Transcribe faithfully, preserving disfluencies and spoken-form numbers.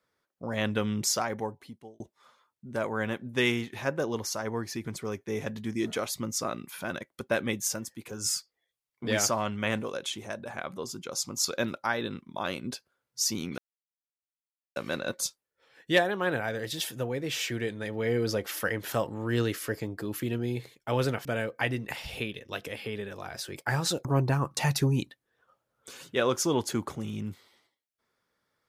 random cyborg people that were in it. They had that little cyborg sequence where like they had to do the adjustments on Fennec, but that made sense because we yeah. saw in Mando that she had to have those adjustments, and I didn't mind seeing them in it. Yeah, I didn't mind it either. It's just the way they shoot it and the way it was like framed felt really freaking goofy to me. I wasn't, a, but I, I didn't hate it like I hated it last week. I also run down Tatooine. Yeah, it looks a little too clean.